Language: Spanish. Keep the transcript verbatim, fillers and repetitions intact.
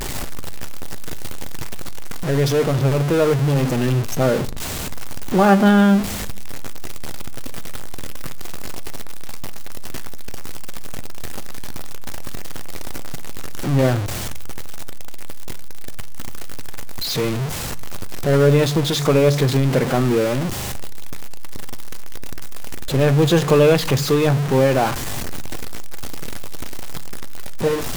Hay que ser, con suerte tal vez me voy con él, ¿sabes? Guarda. Ya. Sí. Pero tienes muchos colegas que estudian intercambio, ¿eh? Tienes muchos colegas que estudian fuera.